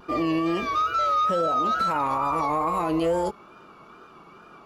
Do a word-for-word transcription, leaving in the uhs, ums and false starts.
hưởng thọ như